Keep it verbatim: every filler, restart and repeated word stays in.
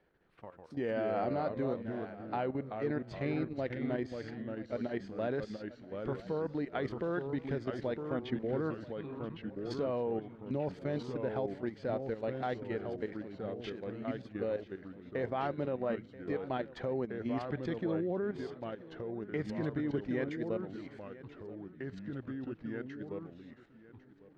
Yeah, yeah, I'm not I'm doing not that. Doing I would I entertain would like a nice, like a nice, a nice lettuce, a nice lettuce. preferably iceberg preferably because it's like crunchy water. It's like crunchy water. So, no offense so, to the health freaks out there, like I get it's basically bullshit leaves, but if I'm gonna like dip my toe in these particular waters, it's gonna be with the entry level leaf. It's gonna be with the entry level leaf.